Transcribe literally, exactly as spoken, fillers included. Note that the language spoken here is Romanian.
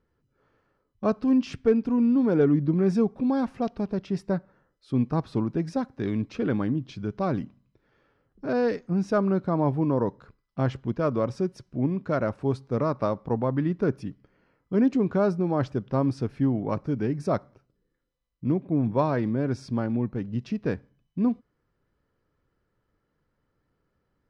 Atunci, pentru numele lui Dumnezeu, cum ai aflat toate acestea? Sunt absolut exacte, în cele mai mici detalii. E, înseamnă că am avut noroc. Aș putea doar să-ți spun care a fost rata probabilității. În niciun caz nu mă așteptam să fiu atât de exact. Nu cumva ai mers mai mult pe ghicite? Nu.